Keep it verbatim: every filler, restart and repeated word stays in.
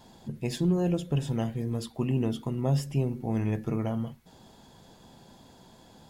Es uno de los personajes masculinos con más tiempo en el programa.